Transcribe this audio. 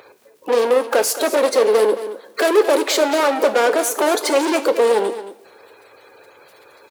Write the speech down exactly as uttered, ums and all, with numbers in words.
నేను కష్టపడి చదివాను, కానీ పరీక్షల్లో అంత బాగా స్కోర్ చేయలేకపోయాను.